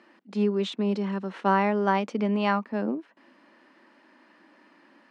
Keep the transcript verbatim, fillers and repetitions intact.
Do you wish me to have a fire lighted in the alcove?